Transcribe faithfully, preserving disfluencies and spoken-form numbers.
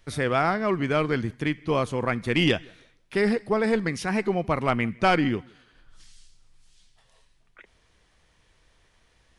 Se van a olvidar del distrito Azorranchería. ¿Qué, ¿Cuál es el mensaje como parlamentario?